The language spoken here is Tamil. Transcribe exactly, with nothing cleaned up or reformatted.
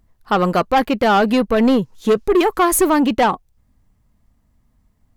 அவங்க அப்பா கிட்ட ஆர்கியூ பண்ணி எப்படியோ காசு வாங்கிட்டான்.